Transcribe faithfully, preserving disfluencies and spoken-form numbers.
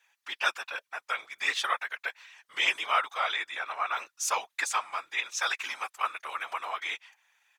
පිටතට නැත්නම් විදේශ රටකට මේ නිවාඩු කාලයේදී යනවා නම් සෞඛ්‍ය සම්බන්ධයෙන් සැලකිලිමත් වන්නට ඕනේ මොන වගේ